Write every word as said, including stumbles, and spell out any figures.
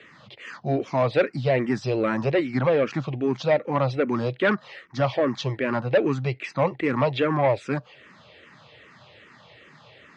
U hozir Yangi Zelandiyada yigirma yoshli futbolchilar orasida bo'layotgan Jahon chempionatida O'zbekiston terma jamoasi